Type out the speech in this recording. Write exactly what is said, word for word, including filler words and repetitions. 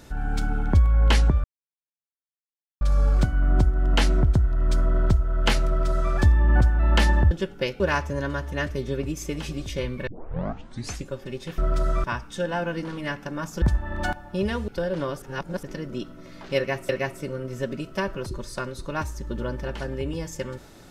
Geppetto, curate nella mattinata di giovedì sedici dicembre. Artistico Felice Faccio, Laura rinominata Mastro inaugurato la nostra tre D. I ragazzi e ragazzi con disabilità che lo scorso anno scolastico durante la pandemia si erano